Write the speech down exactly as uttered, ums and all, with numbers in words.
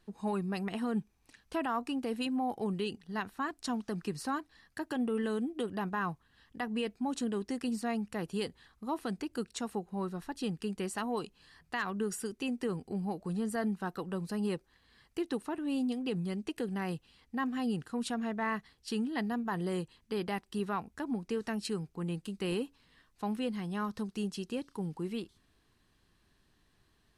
phục hồi mạnh mẽ hơn. Theo đó, kinh tế vĩ mô ổn định, lạm phát trong tầm kiểm soát, các cân đối lớn được đảm bảo. Đặc biệt, môi trường đầu tư kinh doanh cải thiện, góp phần tích cực cho phục hồi và phát triển kinh tế xã hội, tạo được sự tin tưởng ủng hộ của nhân dân và cộng đồng doanh nghiệp. Tiếp tục phát huy những điểm nhấn tích cực này, năm hai nghìn không trăm hai mươi ba chính là năm bản lề để đạt kỳ vọng các mục tiêu tăng trưởng của nền kinh tế. Phóng viên Hà Nho thông tin chi tiết cùng quý vị.